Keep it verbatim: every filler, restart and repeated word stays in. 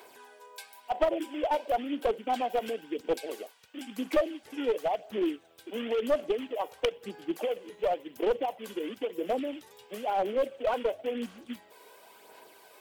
Apparently, after Minister Chikamasa made the proposal, it became clear that uh, we were not going to accept it because it was brought up in the heat of the moment. We are yet to understand it.